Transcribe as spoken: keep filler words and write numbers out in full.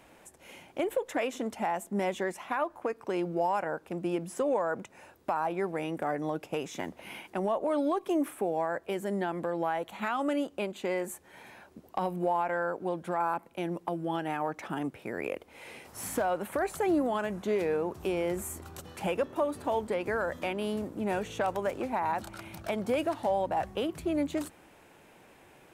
Infiltration test measures how quickly water can be absorbed by your rain garden location. And what we're looking for is a number like how many inches of water will drop in a one hour time period. So the first thing you want to do is take a post hole digger or any, you know, shovel that you have and dig a hole about eighteen inches